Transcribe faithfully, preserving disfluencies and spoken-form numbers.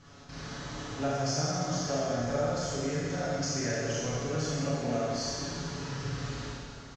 La façana on es troba l'entrada s'orienta a migdia i les obertures són regulars.